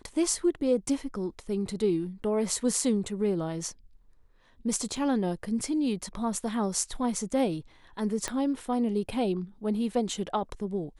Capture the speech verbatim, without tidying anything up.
This would be a difficult thing to do, Doris was soon to realise. Mister Challoner continued to pass the house twice a day, and the time finally came when he ventured up the walk.